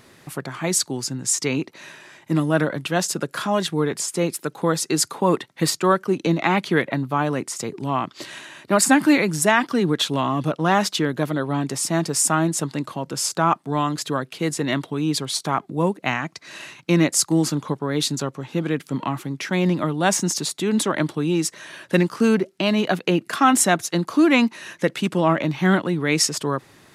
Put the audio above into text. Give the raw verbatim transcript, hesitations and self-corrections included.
offered to high schools in the state. In a letter addressed to the College Board, it states the course is, quote, historically inaccurate and violates state law. Now, it's not clear exactly which law, but last year, Governor Ron DeSantis signed something called the Stop Wrongs to Our Kids and Employees, or Stop Woke Act. In it, schools and corporations are prohibited from offering training or lessons to students or employees that include any of eight concepts, including that people are inherently racist or